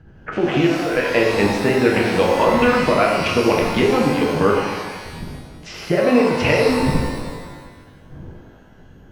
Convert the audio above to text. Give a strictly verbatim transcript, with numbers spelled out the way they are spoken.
here and, and say they're going to go under, but I just don't want to give them the over. seven and ten